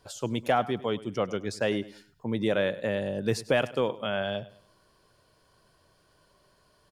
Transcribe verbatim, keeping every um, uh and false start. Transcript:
sommi capi, e poi tu Giorgio che sei, come dire, eh, l'esperto, eh,